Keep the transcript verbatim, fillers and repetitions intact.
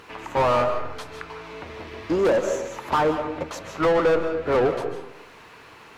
for E S five Explorer Pro